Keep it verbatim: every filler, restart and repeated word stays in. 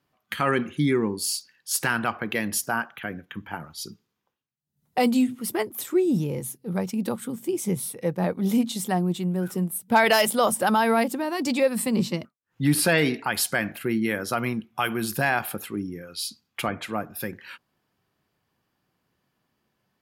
current heroes stand up against that kind of comparison. And you spent three years writing a doctoral thesis about religious language in Milton's Paradise Lost. Am I right about that? Did you ever finish it? You say I spent three years. I mean, I was there for three years trying to write the thing.